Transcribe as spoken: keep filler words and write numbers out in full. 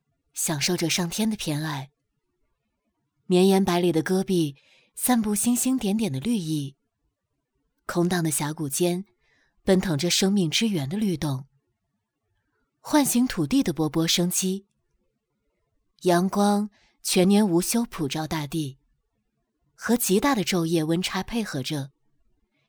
享受着上天的偏爱。绵延百里的戈壁散布星星点点的绿意，空荡的峡谷间奔腾着生命之源的律动，唤醒土地的勃勃生机。阳光全年无休普照大地，和极大的昼夜温差配合着，